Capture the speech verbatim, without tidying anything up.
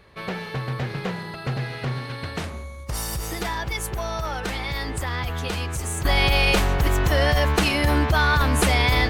Love is war and I came to slay with perfume bombs and